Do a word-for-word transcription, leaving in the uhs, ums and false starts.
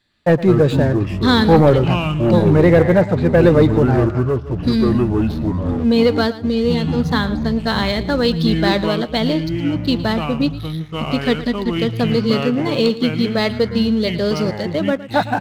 रहती दशा है हाँ, वो मॉडल हाँ, तो मेरे घर पे ना सबसे पहले वही फोन आया था। सबसे पहले वही फोन आया मेरे पास। मेरे यहाँ तो सैमसंग का आया था वही कीपैड वाला। पहले कीपैड पे भी खट खट खट खट सब लिख लेते थे ना, एक ही कीपैड पे तीन लेटर्स होते थे, बट